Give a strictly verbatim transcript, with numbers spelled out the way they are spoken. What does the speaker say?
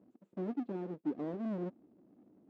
Some of the job is the all-in-one